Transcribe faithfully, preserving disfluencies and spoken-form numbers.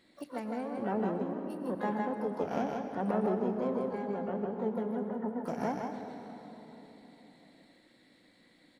Chắc đang nói bảo hiểm người ta không có tiêu trẻ, còn bảo hiểm y tế Việt Nam và bảo hiểm tư nhân nó cũng không có trả.